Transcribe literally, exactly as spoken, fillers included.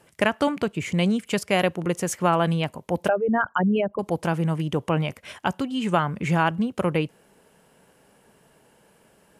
Kratom totiž není v České republice schválený jako potravina ani jako potravinový doplněk a tudíž vám žádný prodej